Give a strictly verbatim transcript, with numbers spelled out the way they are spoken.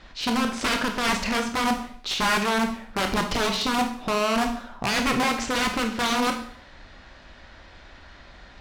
She had sacrificed husband, children, reputation, home, all that makes life of value.